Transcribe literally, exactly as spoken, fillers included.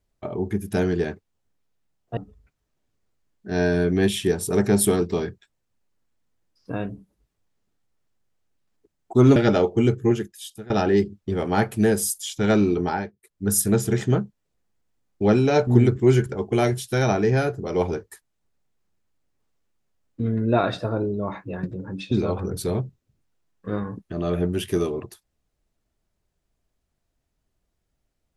ممكن تتعمل يعني. آه ماشي، أسألك أنا سؤال طيب. سهل. كل ما تشتغل أو كل بروجكت تشتغل عليه يبقى معاك ناس تشتغل معاك بس ناس رخمة، ولا كل مم. بروجكت أو كل حاجة تشتغل عليها تبقى لوحدك؟ مم، لا اشتغل لوحدي عادي، ما بحبش اشتغل مع لوحدك ناس. صح؟ اه. أنا ما بحبش كده برضه.